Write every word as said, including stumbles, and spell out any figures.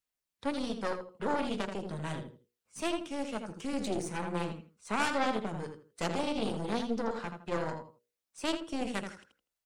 トニーとローリーだけとなる。せんきゅうひゃくきゅうじゅうさんねん、サードアルバム、ザ・デイリー・グラインドを発表。せんきゅうひゃく